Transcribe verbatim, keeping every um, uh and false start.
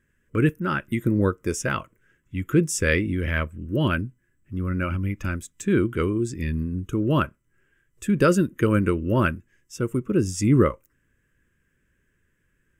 But if not, you can work this out. You could say you have one, and you want to know how many times two goes into one. two doesn't go into one, so if we put a zero